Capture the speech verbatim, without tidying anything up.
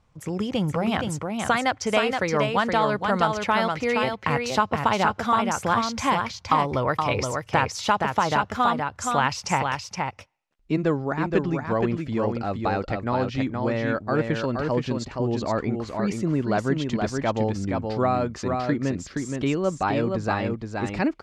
leading brands. leading brands. Sign up today Sign up for your today one dollar per month trial, month period, trial period at shopify.com slash tech, all lowercase. All lowercase. That's shopify.com slash tech. slash tech. In the rapidly, in the rapidly growing field, growing of, field biotechnology, of biotechnology, where artificial where intelligence, intelligence tools are increasingly, increasingly leveraged to discover new drugs, drugs and treatments, treatments scale of bio design is kind of